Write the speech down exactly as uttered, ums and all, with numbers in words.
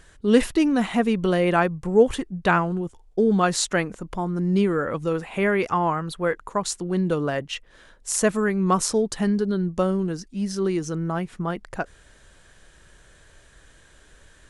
Lifting the heavy blade, I brought it down with all my strength upon the nearer of those hairy arms where it crossed the window ledge, severing muscle, tendon, and bone as easily as a knife might cut.